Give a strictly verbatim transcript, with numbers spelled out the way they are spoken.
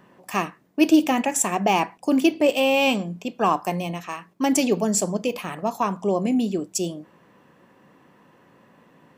ค่ะวิธีการรักษาแบบคุณคิดไปเองที่ปลอบกันเนี่ยนะคะมันจะอยู่บนสมมุติฐานว่าความกลัวไม่มีอยู่จริง